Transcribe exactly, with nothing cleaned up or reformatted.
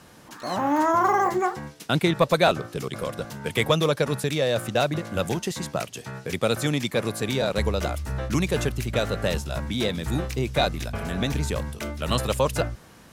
Anche il pappagallo te lo ricorda, perché quando la carrozzeria è affidabile, la voce si sparge. Riparazioni di carrozzeria a regola d'arte. L'unica certificata Tesla, B M W e Cadillac nel Mendrisiotto. La nostra forza